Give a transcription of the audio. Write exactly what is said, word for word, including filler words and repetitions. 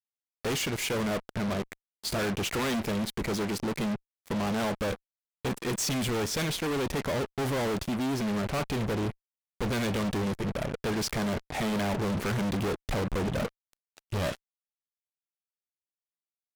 they should have shown up and like started destroying things because they're just looking for Mon-El. But it, it seems really sinister where they take all, over all the T Vs and they want to talk to anybody, but then they don't do anything about it. They're just kind of hanging out waiting for him to get teleported up. Yeah.